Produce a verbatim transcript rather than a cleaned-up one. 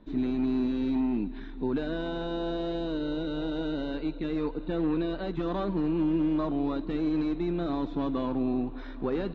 المسلمين أولئك يؤتون أجرهم مرتين بما صبروا